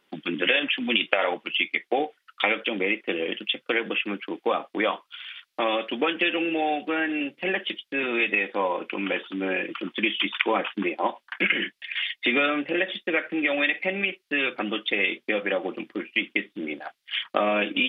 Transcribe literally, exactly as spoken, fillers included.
부분들은 충분히 있다라고 볼 수 있겠고 가격적 메리트를 좀 체크를 해보시면 좋을 것 같고요. 어, 두 번째 종목은 텔레칩스에 대해서 좀 말씀을 좀 드릴 수 있을 것 같은데요. 지금 텔레칩스 같은 경우에는 펜미스 반도체 기업이라고 좀 볼 수 있겠습니다. 어,